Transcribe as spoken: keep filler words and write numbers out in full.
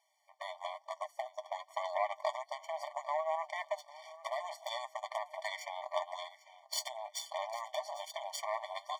Being met with a friends and backfire out of other teachers that were going on on campus, but I was there for the confrontation and readily staunch, uh, more resolute stance surrounding the